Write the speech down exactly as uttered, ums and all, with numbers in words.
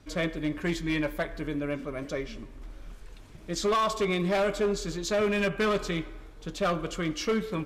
intent and increasingly ineffective in their implementation. Its lasting inheritance is its own inability to tell between truth and